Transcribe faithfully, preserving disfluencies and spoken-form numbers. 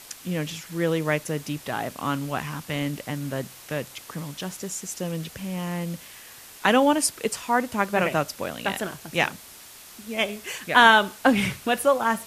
you know, just really writes a deep dive on what happened and the, the criminal justice system in Japan. I don't want to, sp- it's hard to talk about okay. it without spoiling That's it. Enough. That's yeah. enough. Yay. Yeah. Um, okay. What's the last